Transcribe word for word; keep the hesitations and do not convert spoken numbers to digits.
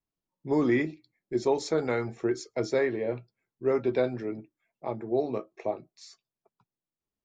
Moulins is also known for its azalea, rhododendron and walnut plants.